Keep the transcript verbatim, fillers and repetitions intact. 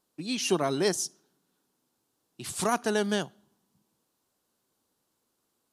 Ei și-au ales. E fratele meu.